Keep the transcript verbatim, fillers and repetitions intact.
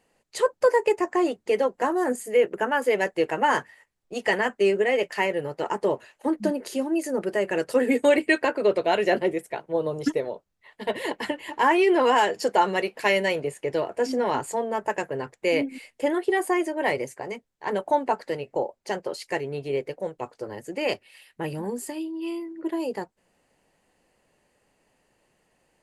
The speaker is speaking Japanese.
ちょっとだけ高いけど、我慢すれば、我慢すればっていうか、まあ、いいかなっていうぐらいで買えるのと、あと、本当に清水の舞台から飛び降りる覚悟とかあるじゃないですか、ものにしても。ああいうのはちょっとあんまり買えないんですけど、私のはそんな高くなくて、手のひらサイズぐらいですかね。あの、コンパクトにこう、ちゃんとしっかり握れてコンパクトなやつで、まあよんせんえんぐらいだっ